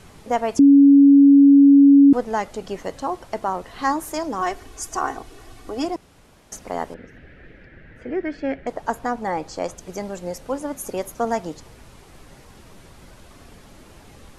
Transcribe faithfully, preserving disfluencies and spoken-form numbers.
Давайте would like to give a talk about healthy lifestyle. Уверен, справились. Следующее – это основная часть, где нужно использовать средства логики.